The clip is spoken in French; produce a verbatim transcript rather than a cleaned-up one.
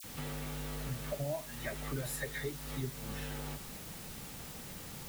On prend la couleur sacrée qui est rouge.